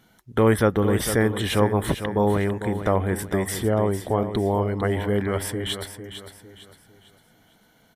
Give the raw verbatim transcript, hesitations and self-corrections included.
Dois adolescentes jogam futebol em um quintal residencial enquanto o homem mais velho assiste.